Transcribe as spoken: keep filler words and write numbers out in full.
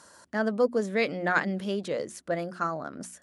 Now, the book was written not in pages, but in columns.